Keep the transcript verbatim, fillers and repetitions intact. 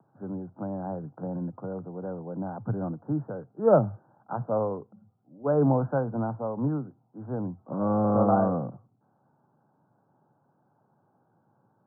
Feel me? It was playing. I had it playing in the clubs or whatever, whatnot. I put it on a T-shirt. Yeah. I sold way more shirts than I sold music. You feel me? Uh. So like,